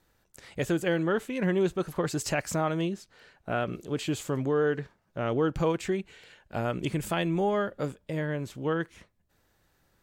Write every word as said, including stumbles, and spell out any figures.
Yeah, so it's Erin Murphy, and her newest book, of course, is Taxonomies, um, which is from Word uh, Word Poetry. Um, you can find more of Erin's work